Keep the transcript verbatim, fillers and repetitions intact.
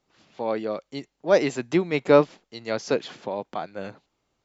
for your it what is a deal maker in your search for a partner